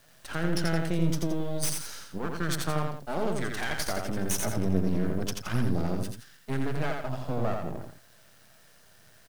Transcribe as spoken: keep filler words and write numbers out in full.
time tracking tools, workers' comp, all of your tax documents at the end of the year, which I love, and they've got a whole lot more.